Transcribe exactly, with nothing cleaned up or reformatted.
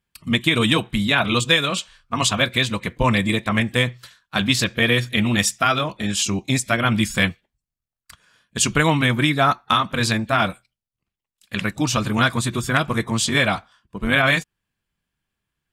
me quiero yo pillar los dedos, vamos a ver qué es lo que pone directamente Alvise Pérez en un estado en su Instagram. Dice: el Supremo me obliga a presentar el recurso al Tribunal Constitucional porque considera por primera vez